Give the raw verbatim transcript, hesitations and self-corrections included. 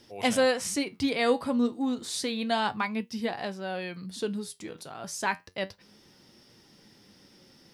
Altså, se, de er jo kommet ud senere, mange af de her altså, øhm, sundhedsstyrelser, og sagt, at